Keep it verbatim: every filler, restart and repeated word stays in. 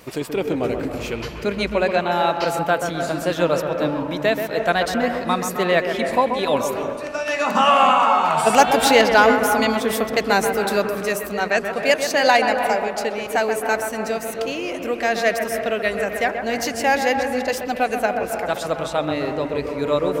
Co jest strefy, Marek Kisiel? Turniej polega na prezentacji tancerzy oraz potem bitew tanecznych. Mam style jak hip-hop i all-star. Od lat tu przyjeżdżam, w sumie może już od piętnastu czy do dwudziestu nawet. Po pierwsze line-up cały, czyli cały staw sędziowski. Druga rzecz to super organizacja. No i trzecia rzecz, zjeżdża się naprawdę cała Polska. Zawsze zapraszamy dobrych jurorów.